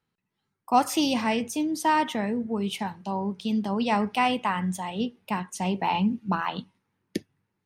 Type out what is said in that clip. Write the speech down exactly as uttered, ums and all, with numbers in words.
嗰次喺尖沙咀匯祥道見到有雞蛋仔格仔餅賣